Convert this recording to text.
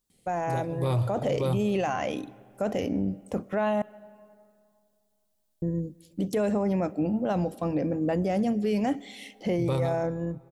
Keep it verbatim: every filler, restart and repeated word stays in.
và Dạ vâng, có dạ thể vâng. đi lại, có thể thực ra đi chơi thôi nhưng mà cũng là một phần để mình đánh giá nhân viên á. Thì Vâng ạ. ờ,